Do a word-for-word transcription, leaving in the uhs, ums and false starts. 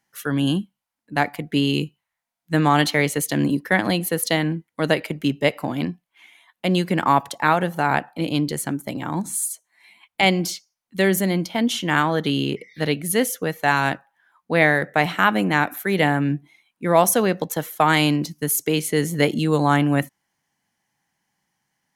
for me. That could be the monetary system that you currently exist in, or that could be Bitcoin. And you can opt out of that and into something else. And there's an intentionality that exists with that, where by having that freedom, you're also able to find the spaces that you align with